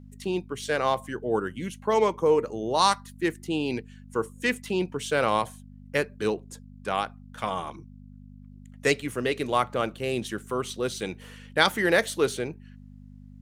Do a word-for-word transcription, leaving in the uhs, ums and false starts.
fifteen percent off your order. Use promo code locked fifteen for fifteen percent off at built dot com. Thank you for making Locked On Canes your first listen. Now for your next listen,